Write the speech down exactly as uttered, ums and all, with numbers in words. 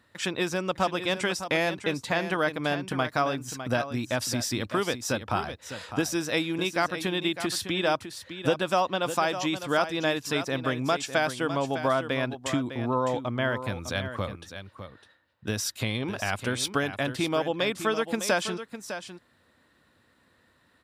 action is in the public interest and intend to recommend to my colleagues that the F C C approve it, said Pai. This is a unique opportunity to speed up the development of five G throughout the United States and bring much faster mobile broadband to rural Americans, end quote. This came after Sprint and T-Mobile made further concessions